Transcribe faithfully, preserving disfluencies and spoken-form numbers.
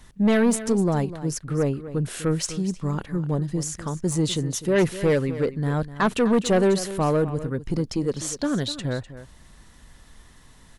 Mary's delight was great when first he brought her one of his compositions very fairly written out, after which others followed with a rapidity that astonished her.